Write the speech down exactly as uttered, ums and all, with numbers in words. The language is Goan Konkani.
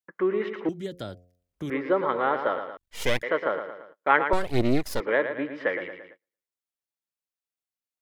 टुरिस्ट खूब येतात. टुरिझम हांगा आसा, शॅक्स आसात. काणकोण एरियेक सगळ्याक बीच सायडीक.